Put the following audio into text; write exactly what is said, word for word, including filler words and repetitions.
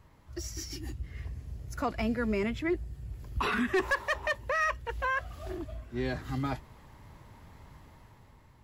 It's called anger management. Yeah, I'm a